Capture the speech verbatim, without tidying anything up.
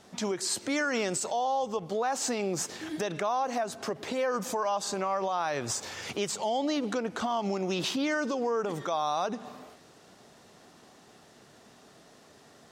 to experience all the blessings that God has prepared for us in our lives. It's only going to come when we hear the Word of God